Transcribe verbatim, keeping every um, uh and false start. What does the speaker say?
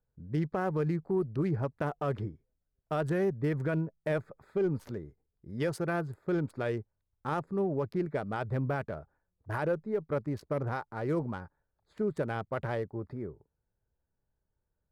दीपावलीको दुई हप्ता अघि अजय देवगन एफ फिल्म्सले यशराज फिल्म्सलाई आफ्नो वकिलका माध्यमबाट भारतीय प्रतिस्पर्धा आयोगमा सूचना पठाएको थियो।